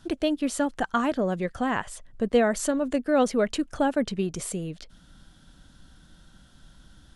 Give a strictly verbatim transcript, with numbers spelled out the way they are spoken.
to think yourself the idol of your class, but there are some of the girls who are too clever to be deceived.